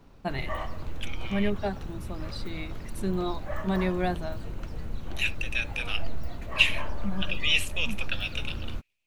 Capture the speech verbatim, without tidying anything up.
だね。マリオカートもそうだし、普通のマリオブラザーズ。やってたやってた。あと Wii スポーツとかもやってた。